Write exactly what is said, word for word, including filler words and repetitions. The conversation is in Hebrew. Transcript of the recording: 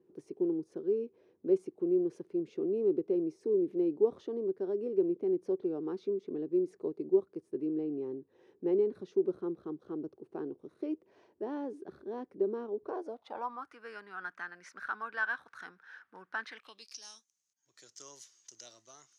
את הסיכון המוצרי בסיכונים נוספים שונים, היבטי מיסוי, מבנה איגוח שונים, וכרגיל גם ניתן עצות ליועמ"שים שמלווים עסקאות איגוח כצדדים לעניין. מעניין, חשוב בחם חם חם בתקופה הנוכחית, ואז אחרי ההקדמה הארוכה הזאת, שלום מוטי ויוני יונתן, אני שמחה מאוד לארח אתכם באולפן של קובי קלר. בוקר טוב, תודה רבה.